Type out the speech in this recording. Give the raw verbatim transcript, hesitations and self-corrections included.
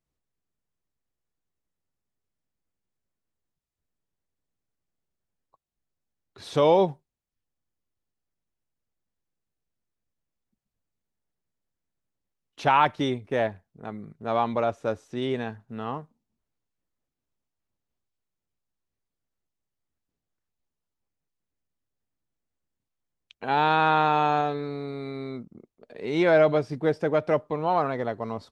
So, Chucky, che è la, la bambola assassina, no? Ah, mm, io roba su questa qua troppo nuova non è che la conosco